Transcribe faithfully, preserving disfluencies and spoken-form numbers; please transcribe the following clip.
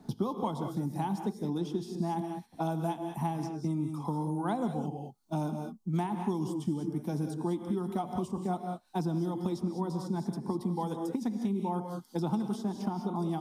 Spil Par is a fantastic, delicious snack uh, that has incredible uh, macros to it because it's great pre-workout, post-workout, as a meal replacement, or as a snack. It's a protein bar that tastes like a candy bar. There's one hundred percent chocolate on the outside.